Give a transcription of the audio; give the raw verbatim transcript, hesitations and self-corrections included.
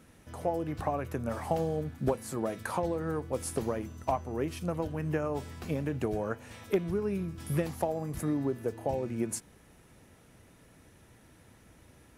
quality product in their home, what's the right color, what's the right operation of a window and a door, and really then following through with the quality and